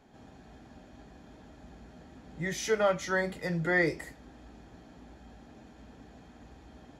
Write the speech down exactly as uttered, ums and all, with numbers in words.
You should not drink and bake.